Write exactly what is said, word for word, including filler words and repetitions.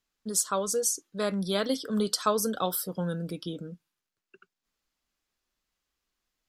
des Hauses werden jährlich um die tausend Aufführungen gegeben.